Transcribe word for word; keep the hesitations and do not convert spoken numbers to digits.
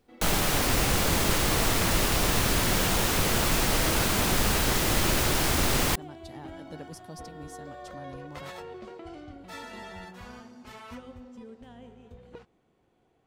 So much out that it was costing me so much money and what I